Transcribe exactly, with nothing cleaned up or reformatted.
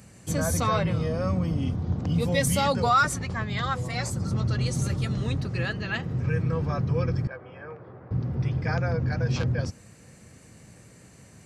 acessório. E, e o pessoal gosta de caminhão, a festa dos motoristas aqui é muito grande, né? Renovadora de caminhão. Tem cara, cara chapeado.